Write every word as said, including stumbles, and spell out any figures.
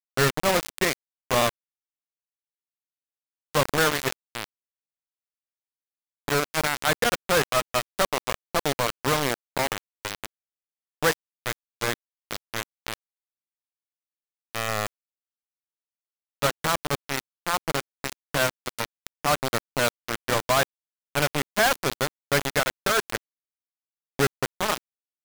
There's no escape from, from where we get to. And I, I got to say, uh, a couple of, a couple of brilliant moments. Great, great, great, great, great. Uh, the competency, competency test, the cognitive test for Joe Biden. And if he passes it, then you got to charge him with the crime.